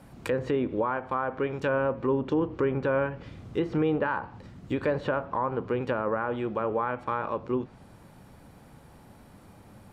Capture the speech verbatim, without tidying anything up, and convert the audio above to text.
can see Wi-Fi printer, Bluetooth printer. It means that you can shut on the printer around you by Wi-Fi or Bluetooth.